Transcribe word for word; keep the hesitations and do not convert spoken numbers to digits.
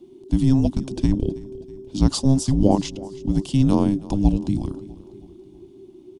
Vivian looked at the table. His Excellency watched with a keen eye the little dealer.